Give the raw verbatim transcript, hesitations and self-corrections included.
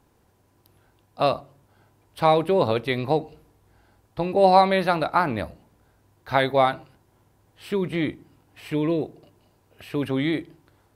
二、操作和监控，通过画面上的按钮、开关、数据输入、输出域